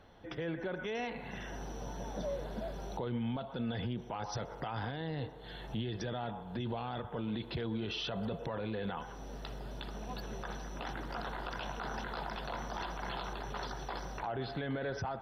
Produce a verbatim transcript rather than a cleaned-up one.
खेल करके कोई मत नहीं पा सकता है, ये जरा दीवार पर लिखे हुए शब्द पढ़ लेना। और इसलिए मेरे साथ